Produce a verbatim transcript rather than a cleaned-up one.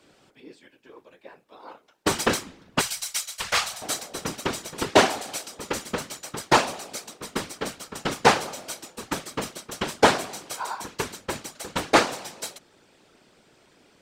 It'd be easier to do it, but again, bottom.